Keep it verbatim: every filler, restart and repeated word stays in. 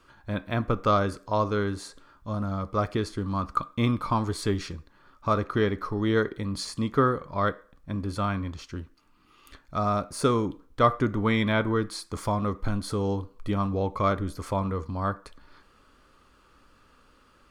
and empathize others on a Black History Month in conversation, how to create a career in sneaker, art, and design industry. Uh, so Doctor Dwayne Edwards, the founder of Pencil, Dion Walcott, who's the founder of Marked,